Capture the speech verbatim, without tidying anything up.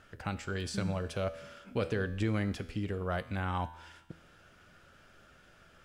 the country, similar to what they're doing to Peter right now.